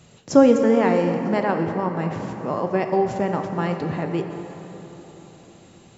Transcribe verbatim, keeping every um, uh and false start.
So yesterday I met up with one of my f~ a very old friend of mine to have it